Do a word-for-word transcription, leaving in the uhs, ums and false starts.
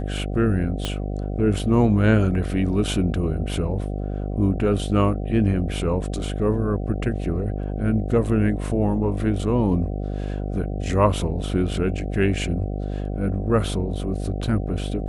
experience. There's no man, if he listen to himself, who does not in himself discover a particular and governing form of his own that jostles his education and wrestles with the tempest of